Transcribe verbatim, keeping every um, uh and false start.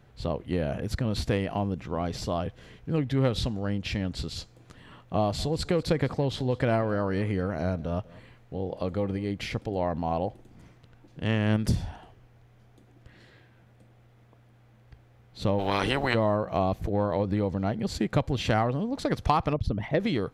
So yeah, it's going to stay on the dry side. You know, we do have some rain chances. Uh, so let's go take a closer look at our area here, and uh, we'll uh, go to the H R R R model. And so uh, here we are uh, for oh, the overnight. You'll see a couple of showers, and it looks like it's popping up some heavier